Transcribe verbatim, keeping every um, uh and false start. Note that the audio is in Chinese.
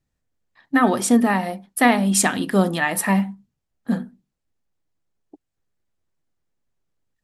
那我现在再想一个，你来猜。嗯。